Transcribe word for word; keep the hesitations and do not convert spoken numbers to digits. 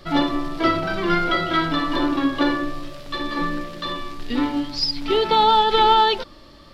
Üsküdar'a